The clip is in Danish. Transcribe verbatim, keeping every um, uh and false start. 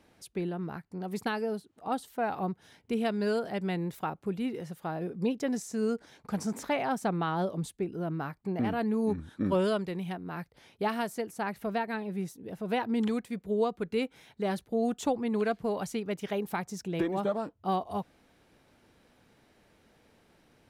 spiller magten. Og vi snakkede også før om det her med, at man fra, politi- altså fra mediernes side koncentrerer sig meget om spillet og magten. Mm. Er der nu mm. Mm. røde om denne her magt? Jeg har selv sagt, for hver gang vi, for hver minut, vi bruger på det, lad os bruge to minutter på at se, hvad de rent faktisk laver. Og, og